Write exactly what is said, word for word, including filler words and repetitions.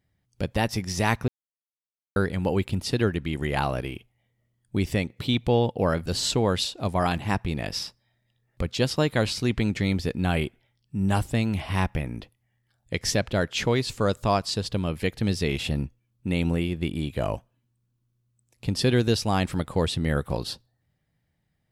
But that's exactly in what we consider to be reality. We think people are the source of our unhappiness. But just like our sleeping dreams at night, nothing happened except our choice for a thought system of victimization, namely the ego. Consider this line from A Course in Miracles.